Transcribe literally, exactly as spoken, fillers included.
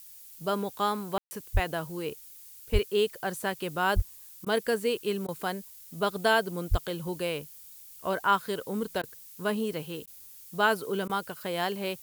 بمقام واسط پیدا ہوئے پھر ایک عرصہ کے بعد مرکزِ علم و فن بغداد منتقل ہو گئے اور آخر عمر تک وہیں رہے بعض علماء کا خیال ہے